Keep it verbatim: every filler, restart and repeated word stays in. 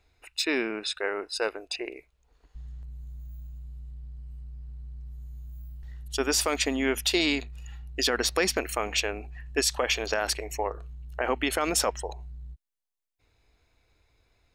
two square root seven t. So this function u of t is our displacement function this question is asking for. I hope you found this helpful.